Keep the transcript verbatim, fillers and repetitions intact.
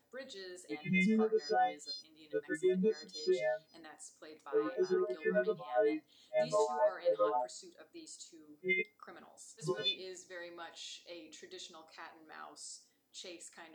Bridges, and his partner, who is of Indian and Mexican heritage, and that's played by uh, Gil Birmingham. And these two are in hot pursuit of these two criminals. This movie is very much a traditional cat and mouse chase kind